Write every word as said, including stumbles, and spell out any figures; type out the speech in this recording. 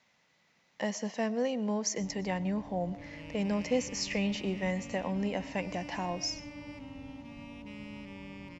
As the family moves into their new home, they notice strange events that only affect their tiles.